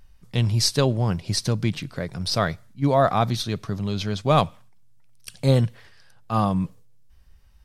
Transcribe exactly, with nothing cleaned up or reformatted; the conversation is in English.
And he still won. He still beat you, Craig. I'm sorry. You are obviously a proven loser as well. And um,